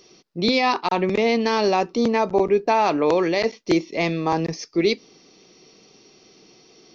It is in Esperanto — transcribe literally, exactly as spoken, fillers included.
Lia armena latina vortaro restis en manuskripto.